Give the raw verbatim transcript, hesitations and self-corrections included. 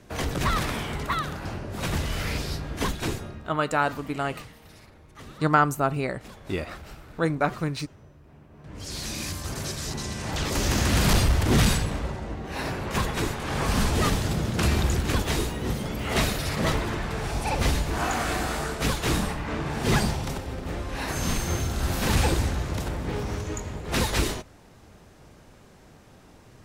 And my dad would be like, your mom's not here. Yeah. Ring back when she...